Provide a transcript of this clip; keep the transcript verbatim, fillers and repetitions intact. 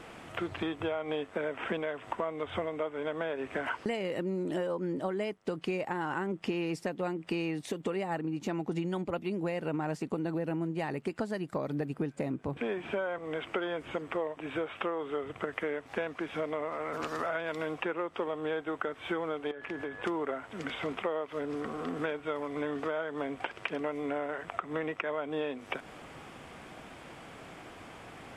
tutti gli anni eh, fino a quando sono andato in America. Lei um, ho letto che ha anche è stato anche sotto le armi, diciamo così, non proprio in guerra ma alla seconda guerra mondiale. Che cosa ricorda di quel tempo? Sì, è un'esperienza un po' disastrosa perché i tempi sono, hanno interrotto la mia educazione di architettura. Mi sono trovato in mezzo a un environment che non uh, comunicava niente.